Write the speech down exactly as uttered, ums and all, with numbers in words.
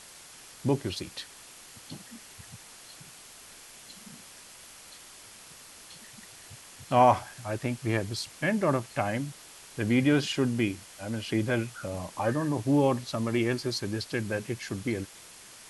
Book your seat. Oh, I think we have spent a lot of time. The videos should be, I mean, Sridhar, uh, I don't know who or somebody else has suggested that it should be a